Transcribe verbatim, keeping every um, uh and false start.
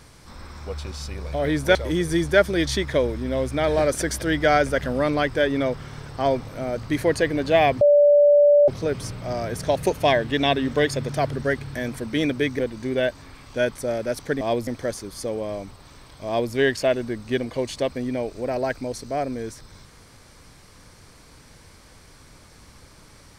What's his ceiling? Oh, he's de he's he's definitely a cheat code. You know, there's not a lot of six three guys that can run like that. You know, I'll uh, before taking the job, clips. Uh, it's called foot fire, getting out of your brakes at the top of the brake, and for being a big guy to do that, that's uh, that's pretty. I was impressive. So um, uh, I was very excited to get him coached up. And you know what I like most about him is